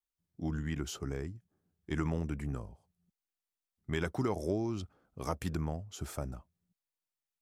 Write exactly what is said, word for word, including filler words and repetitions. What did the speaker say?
où luit le soleil, et le monde du Nord. Mais la couleur rose, rapidement, se fana.